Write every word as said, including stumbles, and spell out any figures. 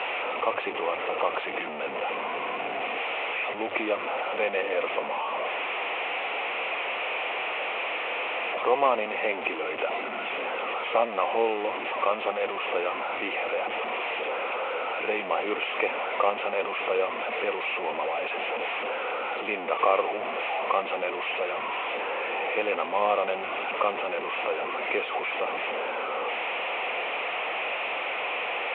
kaksituhattakaksikymmentä. Lukija Rene Ertomaa. Romaanin henkilöitä. Sanna Hollo, kansanedustaja, vihreä. Reima Hyrske, kansanedustaja, perussuomalaiset. Linda Karhu, kansanedustaja. Helena Maaranen, kansanedustaja, keskusta.